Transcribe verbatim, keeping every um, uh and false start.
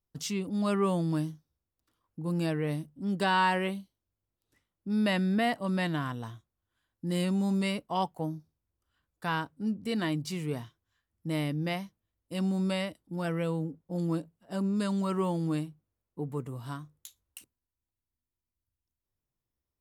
ụbọchị nnwere onwe gụnyere ngagharị, mmemme omenala na emume ọkụ ka ndị Naịjirịa na-eme emume nwere onwe emume nnwere onwe obodo ha.